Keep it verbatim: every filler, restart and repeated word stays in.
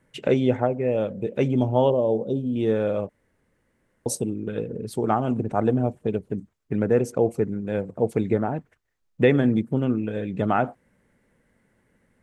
مش اي حاجه باي مهاره او اي اصل سوق العمل بنتعلمها في في في المدارس او في ال- او في الجامعات. دايما بيكون الجامعات